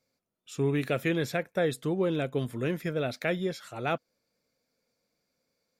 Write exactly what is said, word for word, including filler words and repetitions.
Su ubicación exacta estuvo en la confluencia de las calles Jalapa.